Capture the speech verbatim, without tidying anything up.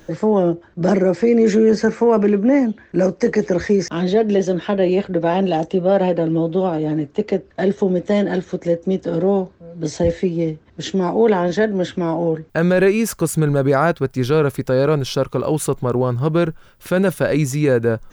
يصرفوها برا، فين يجوا يصرفوها بلبنان لو التيكت رخيص. عن جد لازم حدا ياخده بعين الاعتبار هذا الموضوع. يعني التيكت ألف ومئتين ألف وثلاثمئة أورو بالصيفية، مش معقول، عن جد مش معقول. أما رئيس قسم المبيعات والتجارة في طيران الشرق الأوسط مروان هبر فنفى أي زيادة،